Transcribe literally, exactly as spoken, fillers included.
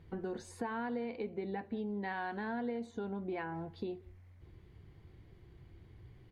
Il dorsale e della pinna anale sono bianchi.